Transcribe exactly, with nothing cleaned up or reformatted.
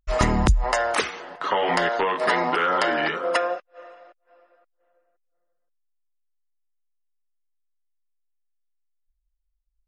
Call me fucking daddy.